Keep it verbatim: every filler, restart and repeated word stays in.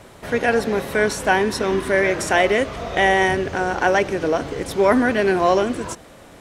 Africa is my first time, so I'm very excited, and uh, I like it a lot. It's warmer than in Holland. It's